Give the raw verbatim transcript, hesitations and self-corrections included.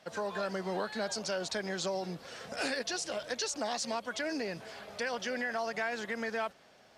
A program we've been working at since I was ten years old, and it's just a, it's just an awesome opportunity. And Dale Junior and all the guys are giving me the opportunity.